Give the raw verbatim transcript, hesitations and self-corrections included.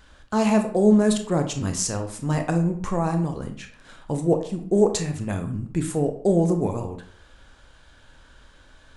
I have almost grudged myself my own prior knowledge of what you ought to have known before all the world.